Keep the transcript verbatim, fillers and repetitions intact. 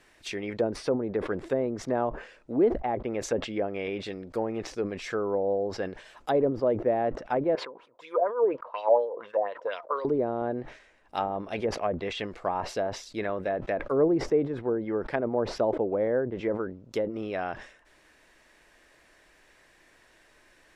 And you've done so many different things. Now, with acting at such a young age and going into the mature roles and items like that, I guess, do you ever recall that uh, early on, um, I guess, audition process, you know, that, that early stages where you were kind of more self-aware? Did you ever get any... Uh,